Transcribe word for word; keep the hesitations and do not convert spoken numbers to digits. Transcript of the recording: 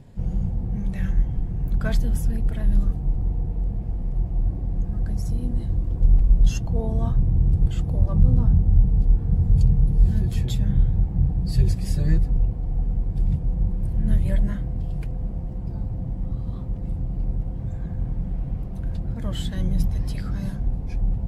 Да, у каждого свои правила. Магазины, школа. Школа была. Ну, это что? Сельский совет? Наверное. Хорошее место, тихое.